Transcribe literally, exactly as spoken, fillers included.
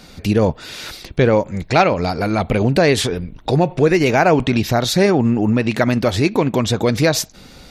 tiró. Pero, claro, la, la, la pregunta es, ¿cómo puede llegar a utilizarse un, un medicamento así con consecuencias